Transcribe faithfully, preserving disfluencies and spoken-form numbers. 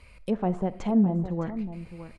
If I set ten men to work,